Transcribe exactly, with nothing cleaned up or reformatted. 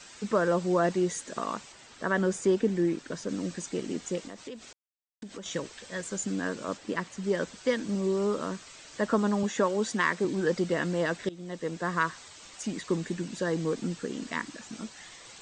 boller hurtigst, og der var noget sækkeløb og sådan nogle forskellige ting, og det er super sjovt, altså sådan at, at blive aktiveret på den måde, og der kommer nogle sjove snakke ud af det der med at grine af dem, der har ti skumfiduser i munden på en gang og sådan noget.